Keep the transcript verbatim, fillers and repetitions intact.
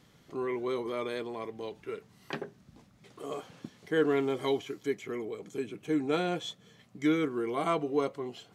really well without adding a lot of bulk to it. Uh, carried around that holster, it fits really well. But these are two nice, good, reliable weapons